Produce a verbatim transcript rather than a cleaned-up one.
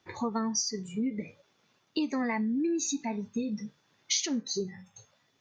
province du Hubei et dans la municipalité de Chongqing.